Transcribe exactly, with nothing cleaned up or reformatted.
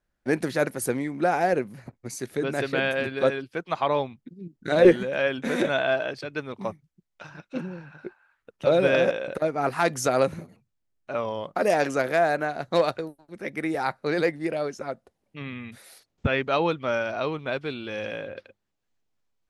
انت مش عارف اساميهم؟ لا عارف بس الفتنه بس اشد ما من ال- القتل. الفتنة حرام. ال- ايوه. الفتنة أشد من القتل. طب انا طيب على الحجز على اه علي اغزغانه وتجريع وليله كبيره قوي ساعات. أمم. طيب اول ما اول ما قابل